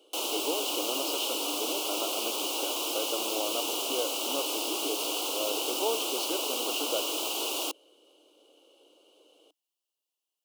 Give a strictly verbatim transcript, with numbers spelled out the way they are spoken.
гоночки, но она совершенно незаметна, она, она гибкая, поэтому она по реке мертвой двигается в этой иголочке, сверху небольшой датчик.